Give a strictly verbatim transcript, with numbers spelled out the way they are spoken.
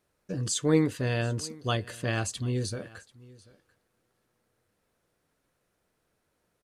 and swing fans like fast music.